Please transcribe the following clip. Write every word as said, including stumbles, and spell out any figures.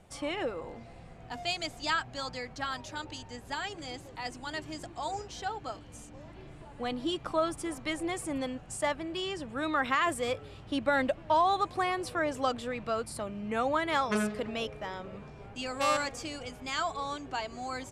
too. A famous yacht builder, John Trumpy, designed this as one of his own showboats. When he closed his business in the seventies, rumor has it, he burned all the plans for his luxury boats so no one else could make them. The Aurora two is now owned by Moore's